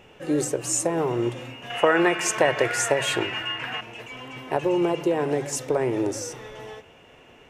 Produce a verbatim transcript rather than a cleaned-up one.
use of sound for an ecstatic session. Abu Madian explains,